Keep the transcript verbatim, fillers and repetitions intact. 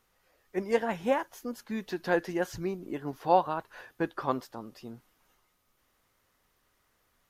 In ihrer Herzensgüte teilte Jasmin ihren Vorrat mit Konstantin.